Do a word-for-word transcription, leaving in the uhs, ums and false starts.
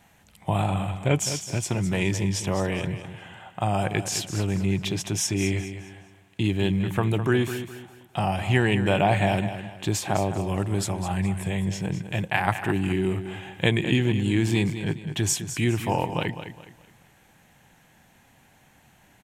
Wow, that's that's an amazing story, and uh, it's really neat just to see, even from the brief uh, hearing that I had, just how the Lord was aligning things and, and after you, and even using it, just beautiful, like